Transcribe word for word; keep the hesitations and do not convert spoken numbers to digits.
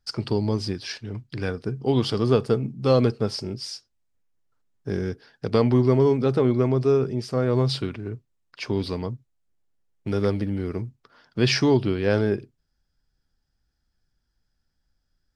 Sıkıntı olmaz diye düşünüyorum ileride. Olursa da zaten devam etmezsiniz. Ee, ya ben bu uygulamada zaten uygulamada insan yalan söylüyor çoğu zaman. Neden bilmiyorum. Ve şu oluyor yani